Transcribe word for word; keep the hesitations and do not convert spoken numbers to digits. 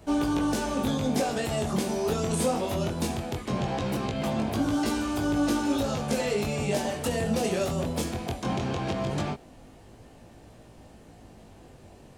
Nunca me juró su amor, lo creía eterno yo.